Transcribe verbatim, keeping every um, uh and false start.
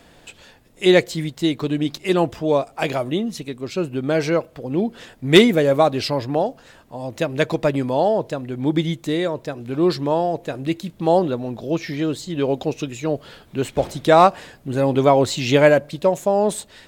Et l'activité économique et l'emploi à Gravelines, c'est quelque chose de majeur pour nous. Mais il va y avoir des changements en termes d'accompagnement, en termes de mobilité, en termes de logement, en termes d'équipement. Nous avons un gros sujet aussi de reconstruction de Sportica. Nous allons devoir aussi gérer la petite enfance.